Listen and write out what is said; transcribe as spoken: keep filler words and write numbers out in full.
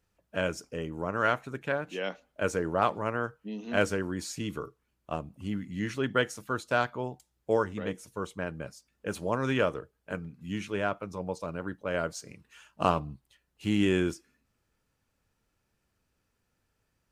as a runner after the catch, yeah. as a route runner, mm-hmm. as a receiver. Um, he usually breaks the first tackle or he right. makes the first man miss. It's one or the other, and usually happens almost on every play I've seen. Um, he is